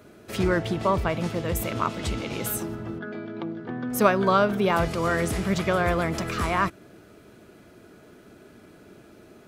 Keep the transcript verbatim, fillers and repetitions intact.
fewer people fighting for those same opportunities. So I love the outdoors. In particular, I learned to kayak.